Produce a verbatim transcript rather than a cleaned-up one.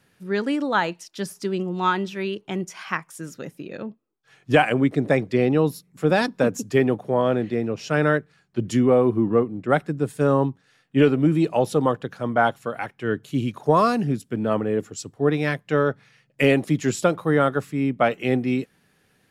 really liked just doing laundry and taxes with you. Yeah, and we can thank Daniels for that. That's Daniel Kwan and Daniel Scheinert, the duo who wrote and directed the film. You know, the movie also marked a comeback for actor Ke Huy Quan, who's been nominated for supporting actor, and features stunt choreography by Andy